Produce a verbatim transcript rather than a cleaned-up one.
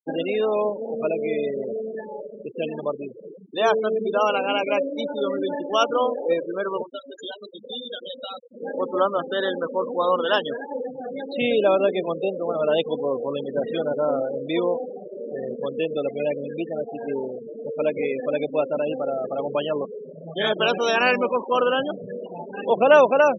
Bienvenido, ojalá que, que sea lindo partido. Lea, estás invitado a la Gala Crack Easy dos mil veinticuatro. Eh, primero preguntarte si ganando tu team y también estás postulando a ser el mejor jugador del año. Sí, la verdad que contento, bueno, agradezco por, por la invitación acá en vivo. Eh, contento la primera que me invitan, así que ojalá que, ojalá que pueda estar ahí para, para acompañarlos. ¿Tienes esperanza de ganar el mejor jugador del año? Ojalá, ojalá.